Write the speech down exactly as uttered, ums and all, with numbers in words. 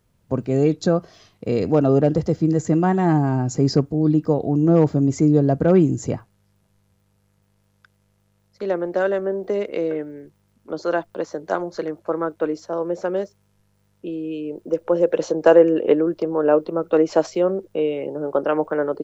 porque de hecho, eh, bueno, durante este fin de semana se hizo público un nuevo femicidio en la provincia. Sí, lamentablemente eh, nosotras presentamos el informe actualizado mes a mes y después de presentar el, el último, la última actualización eh, nos encontramos con la noticia